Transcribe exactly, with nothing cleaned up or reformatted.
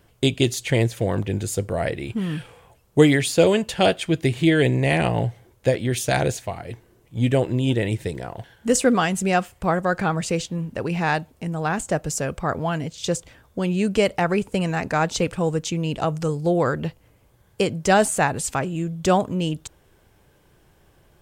it gets transformed into sobriety. Hmm. Where you're so in touch with the here and now that you're satisfied. You don't need anything else. This reminds me of part of our conversation that we had in the last episode, part one. It's just when you get everything in that God-shaped hole that you need of the Lord, it does satisfy. You don't need